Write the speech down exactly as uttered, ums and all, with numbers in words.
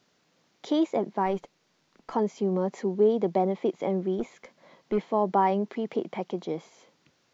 case advised consumers to weigh the benefits and risks before buying prepaid packages